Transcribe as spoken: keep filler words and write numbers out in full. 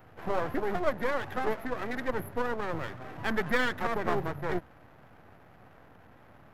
For three. You know Derek Cox, I'm going to give a spoiler alert. And the Derek Cox